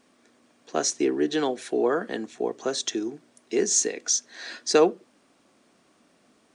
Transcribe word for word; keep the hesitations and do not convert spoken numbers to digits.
plus the original four, and four plus two is six. So